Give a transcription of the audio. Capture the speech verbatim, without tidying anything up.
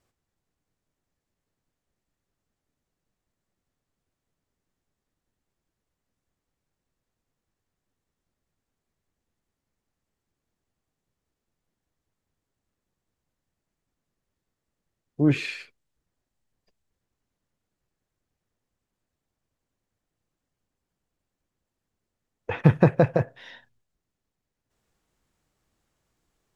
Uy,